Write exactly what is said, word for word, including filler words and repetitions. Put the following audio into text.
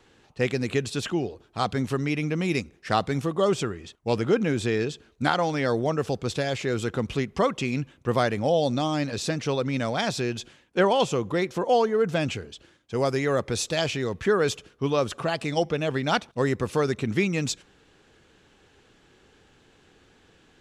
taking the kids to school, hopping from meeting to meeting, shopping for groceries. Well, the good news is, not only are wonderful pistachios a complete protein, providing all nine essential amino acids, they're also great for all your adventures. So whether you're a pistachio purist who loves cracking open every nut, or you prefer the convenience